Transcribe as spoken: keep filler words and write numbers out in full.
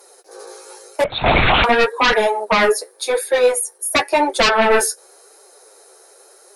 The tape on the recording was Giuffre's second journalist